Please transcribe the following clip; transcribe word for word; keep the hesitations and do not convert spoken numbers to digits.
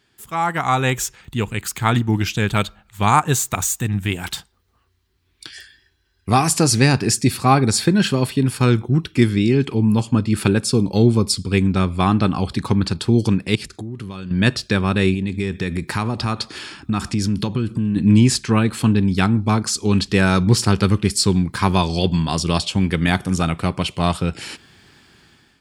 Frage, Alex, die auch Excalibur gestellt hat, war es das denn wert? War es das wert, ist die Frage. Das Finish war auf jeden Fall gut gewählt, um nochmal die Verletzung over zu bringen. Da waren dann auch die Kommentatoren echt gut, weil Matt, der war derjenige, der gecovert hat nach diesem doppelten Knee-Strike von den Young Bucks und der musste halt da wirklich zum Cover robben. Also du hast schon gemerkt an seiner Körpersprache,